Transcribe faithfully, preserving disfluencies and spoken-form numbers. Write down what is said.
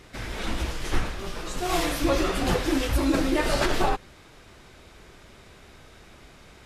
Что вы смотрите на меня?